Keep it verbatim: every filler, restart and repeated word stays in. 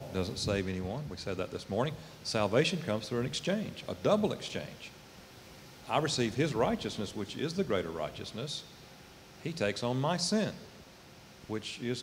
doesn't save anyone. We said that this morning. Salvation comes through an exchange, a double exchange. I receive his righteousness, which is the greater righteousness. He takes on my sin, which is